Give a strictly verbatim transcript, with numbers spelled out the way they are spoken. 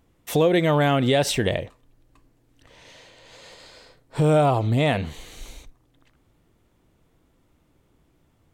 floating around yesterday. Oh, man.